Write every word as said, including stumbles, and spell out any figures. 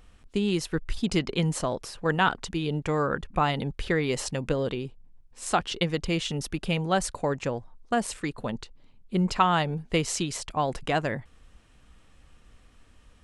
These repeated insults were not to be endured by an imperious nobility. Such invitations became less cordial, less frequent. In time, they ceased altogether.